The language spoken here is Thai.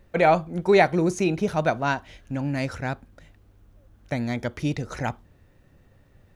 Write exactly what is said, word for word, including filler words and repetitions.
เดี๋ยวกูอยากรู้ซีนที่เขาแบบว่าน้องไนท์ครับแต่งงานกับพี่เถอะครับ